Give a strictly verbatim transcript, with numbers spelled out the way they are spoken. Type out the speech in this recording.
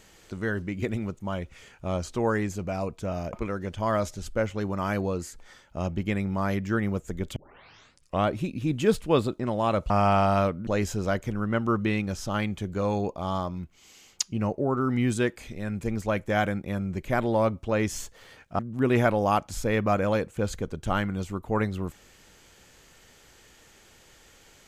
the very beginning with my uh, stories about uh, popular guitarist, especially when I was uh, beginning my journey with the guitar. Uh, he, he just was in a lot of uh, places. I can remember being assigned to go, um, you know, order music and things like that. And, and the catalog place uh, really had a lot to say about Elliot Fisk at the time, and his recordings were